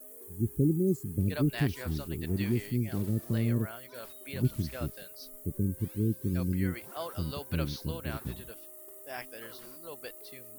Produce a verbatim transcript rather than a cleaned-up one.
You get up, Nash, you have something to do here. You can't lay around, you gotta beat up some skeletons. No fury. Oh, a little bit of slowdown due to the fact that there's a little bit too